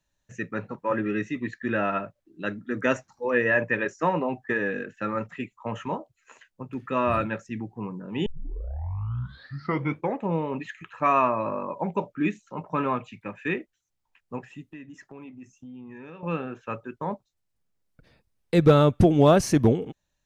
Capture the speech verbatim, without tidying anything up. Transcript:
C'est maintenant par le Brésil, puisque la, la, le gastro est intéressant, donc euh, ça m'intrigue franchement. En tout cas, merci beaucoup, mon ami. Si ça te tente, on discutera encore plus en prenant un petit café. Donc, si tu es disponible d'ici une heure, ça te tente? Eh ben, pour moi, c'est bon.